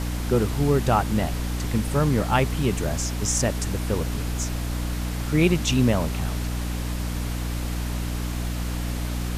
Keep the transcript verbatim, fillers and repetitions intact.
Go to hooer dot net to confirm your I P address is set to the Philippines. Create a Gmail account.